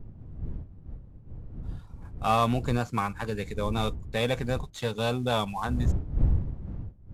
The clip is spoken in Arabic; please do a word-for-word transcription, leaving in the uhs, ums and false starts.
اه، ممكن اسمع عن حاجه زي كده، وانا كنت قايل لك ان انا كنت شغال مهندس